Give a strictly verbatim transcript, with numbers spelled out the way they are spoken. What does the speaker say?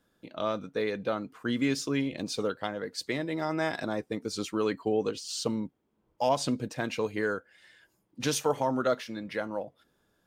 uh, that they had done previously. And so they're kind of expanding on that. And I think this is really cool. There's some awesome potential here just for harm reduction in general.